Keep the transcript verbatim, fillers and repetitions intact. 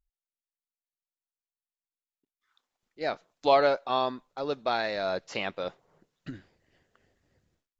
Yeah, Florida. Um, I live by uh, Tampa.